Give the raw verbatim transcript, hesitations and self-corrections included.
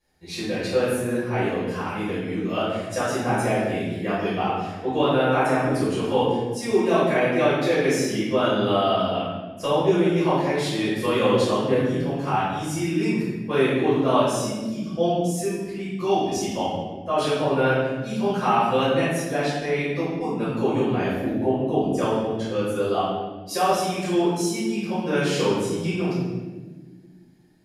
是的，车资还有卡内的余额，相信大家也一样，对吧？不过呢，大家不久之后就要改掉这个习惯了。从六月一号开始，所有成人一通卡 EasyLink 会过渡到新一通 SimplyGo 的系统。到时候呢，一通卡和 NetSplashPay 都不能够用来付公共交通车资了。消息一出，新一通的手机应用